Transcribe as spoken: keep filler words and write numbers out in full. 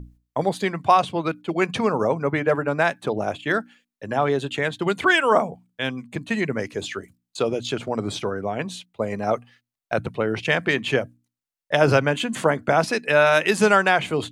Almost seemed impossible to, to win two in a row. Nobody had ever done that until last year. And now he has a chance to win three in a row and continue to make history. So that's just one of the storylines playing out at the Players' Championship. As I mentioned, Frank Bassett uh, is in our Nashville